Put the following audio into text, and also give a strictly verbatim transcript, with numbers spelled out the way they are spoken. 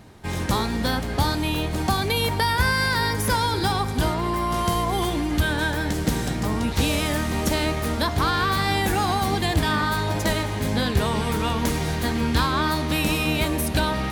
On the bonny, bonny banks of Loch Lomond, oh, you'll take the high road and I'll take the low road, and I'll be in Scotland.